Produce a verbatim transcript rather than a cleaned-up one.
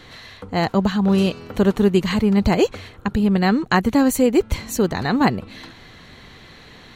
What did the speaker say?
ඔබ හමුවේ තොරතුරු දිගහරින්නටයි අපි එහෙමනම් අද දවසේදීත් සූදානම් වන්නේ.